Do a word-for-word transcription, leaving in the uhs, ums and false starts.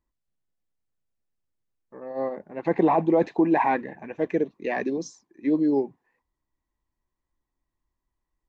آه، انا فاكر لحد دلوقتي كل حاجه، انا فاكر يعني، بص يوم يوم.